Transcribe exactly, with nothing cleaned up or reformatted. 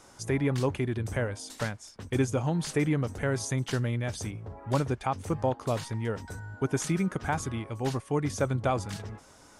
Stadium located in Paris, France. It is the home stadium of Paris Saint-Germain F C, one of the top football clubs in Europe. With a seating capacity of over forty-seven thousand,